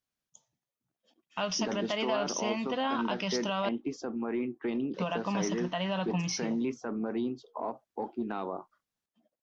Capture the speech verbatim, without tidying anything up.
El secretari del centre que es troba actuarà com a secretari de la comissió.